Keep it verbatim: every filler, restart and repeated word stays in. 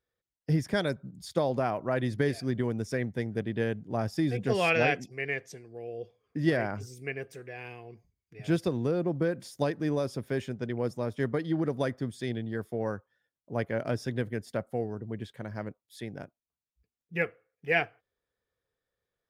he's kind of stalled out, right? He's basically yeah. doing the same thing that he did last season. I think just a lot slight... of that's minutes and roll. Yeah. Right? His minutes are down. Yeah. Just a little bit slightly less efficient than he was last year, but you would have liked to have seen in year four like a, a significant step forward, and we just kind of haven't seen that. Yep. Yeah.